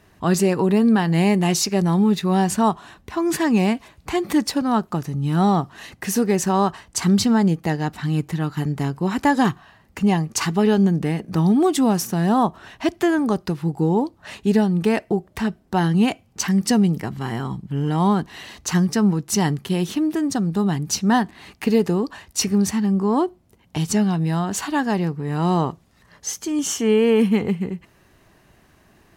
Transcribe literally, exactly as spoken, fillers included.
어제 오랜만에 날씨가 너무 좋아서 평상에 텐트 쳐놓았거든요. 그 속에서 잠시만 있다가 방에 들어간다고 하다가 그냥 자버렸는데 너무 좋았어요. 해 뜨는 것도 보고. 이런 게 옥탑방의 장점인가 봐요. 물론 장점 못지않게 힘든 점도 많지만 그래도 지금 사는 곳 애정하며 살아가려고요. 수진 씨